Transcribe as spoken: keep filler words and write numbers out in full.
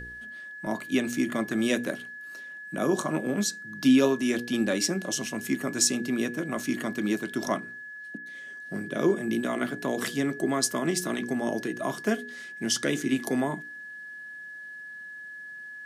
maak een vierkante meter. Nou gaan ons deel deur tien duisend as ons van vierkante sentimeter na vierkante meter toe gaan. Onthou, indien daar in 'n getal geen komma staan nie, staan die komma altyd agter en ons skuif hierdie komma